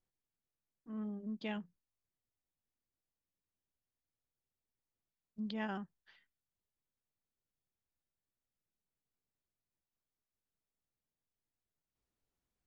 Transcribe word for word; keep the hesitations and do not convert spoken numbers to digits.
Mm, ya, ya.